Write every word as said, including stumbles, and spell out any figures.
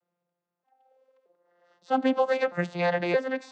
Some people think of Christianity as an